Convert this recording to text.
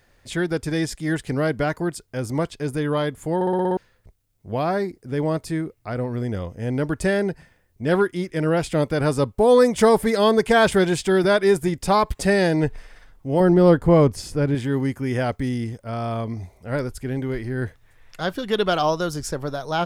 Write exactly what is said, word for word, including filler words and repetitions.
Sure that today's skiers can ride backwards as much as they ride forward. Why they want to, I don't really know. And number ten, never eat in a restaurant that has a bowling trophy on the cash register. That is the top ten Warren Miller quotes. That is your weekly happy. Um, all right, let's get into it here. I feel good about all those except for that last